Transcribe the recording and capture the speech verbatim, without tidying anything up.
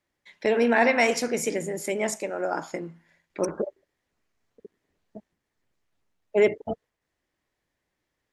Pero mi madre me ha dicho que si les enseñas que no lo hacen, porque